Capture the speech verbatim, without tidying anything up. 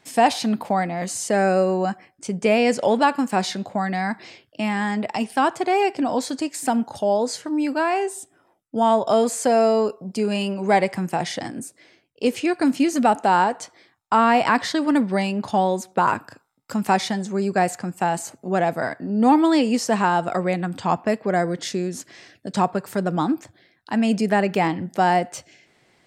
Fashion Corner. So today is all back on Fashion Corner, and I thought today I can also take some calls from you guys while also doing Reddit confessions. If you're confused about that, I actually want to bring calls back, confessions where you guys confess whatever. Normally I used to have a random topic where I would choose the topic for the month. I may do that again, but